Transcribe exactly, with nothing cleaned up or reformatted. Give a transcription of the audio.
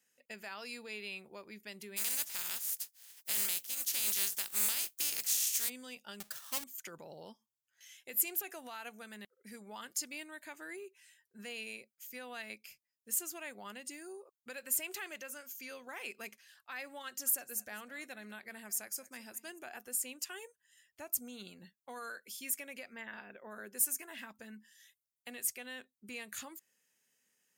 evaluating what we've been doing in the past and making changes that might be extremely uncomfortable. It seems like a lot of women who want to be in recovery, they feel like, this is what I want to do, but at the same time, it doesn't feel right. Like, I want to set this boundary that I'm not going to have sex with my husband, but at the same time, that's mean, or he's going to get mad, or this is going to happen, and it's going to be uncomfortable.